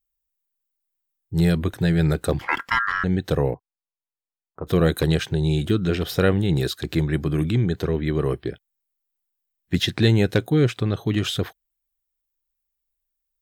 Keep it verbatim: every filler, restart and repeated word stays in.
необыкновенно комфортное метро, которое, конечно, не идет даже в сравнении с каким-либо другим метро в Европе. Впечатление такое, что находишься в